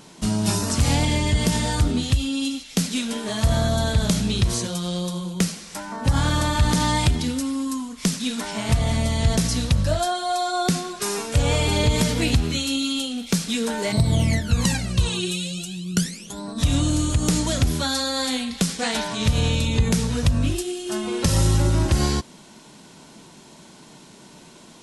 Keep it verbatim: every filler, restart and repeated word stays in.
Tell me you love me so. Why do you have to go? Everything you'll ever need, you will find right here with me.